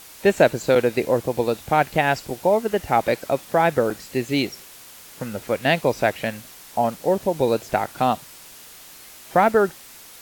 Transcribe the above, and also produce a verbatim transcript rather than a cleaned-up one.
This episode of the OrthoBullets podcast will go over the topic of Freiberg's disease from the foot and ankle section on ortho bullets dot com. Freiberg